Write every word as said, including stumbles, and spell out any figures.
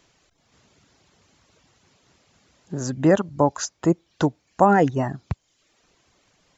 sberbox ты тупая